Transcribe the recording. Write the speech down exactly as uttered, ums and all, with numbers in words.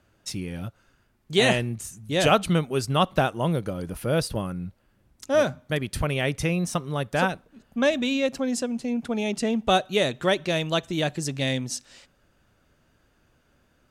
here. Yeah. And yeah. Judgment was not that long ago, the first one. Oh. Maybe twenty eighteen, something like that. So maybe, yeah, twenty seventeen, twenty eighteen. But yeah, great game, like the Yakuza games.